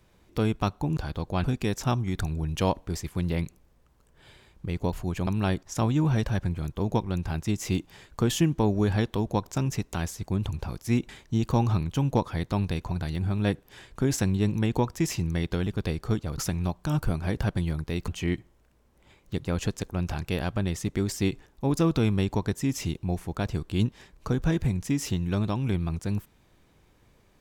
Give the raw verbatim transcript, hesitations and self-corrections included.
對白宮提到關區嘅參與同援助表示歡迎。美國副總甘麗受邀喺太平洋島國論壇致辭，佢宣布會喺島國增設大使館同投資，以抗衡中國喺當地擴大影響力。佢承認美國之前未對呢個地區有承諾加強喺太平洋地區住。亦有出席論壇嘅阿賓尼斯表示，澳洲對美國嘅支持冇附加條件。佢批評之前兩黨聯盟政府